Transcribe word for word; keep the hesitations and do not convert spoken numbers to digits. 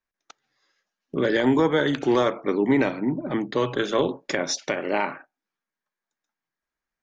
La llengua vehicular predominant, amb tot, és el castellà.